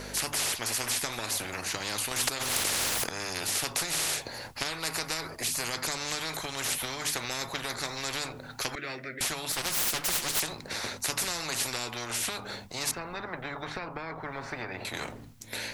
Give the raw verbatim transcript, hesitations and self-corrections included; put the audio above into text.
satış, mesela satıştan bahsediyorum şu an. Yani sonuçta e, satış her ne kadar işte rakamların konuştuğu, işte makul rakamların kabul aldığı bir şey olsa da satış için, satın alma için daha doğrusu insanların bir duygusal bağ kurması gerekiyor.